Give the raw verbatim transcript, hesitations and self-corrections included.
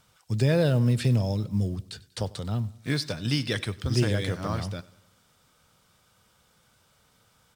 Och där är de i final mot Tottenham. Just det, ligacupen säger vi. Ja, just det.